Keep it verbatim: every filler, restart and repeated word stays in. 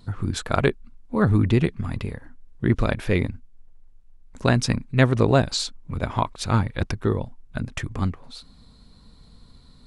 Who's got it, or who did it, my dear? Replied Fagin, glancing nevertheless with a hawk's eye at the girl and the two bundles.